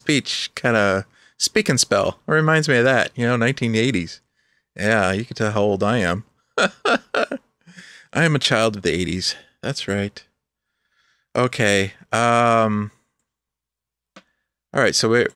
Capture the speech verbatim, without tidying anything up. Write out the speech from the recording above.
speech kind of speak and spell. It reminds me of that, you know, nineteen eighties. Yeah, you can tell how old I am. I am a child of the eighties. That's right. Okay. Um, all right. So we're,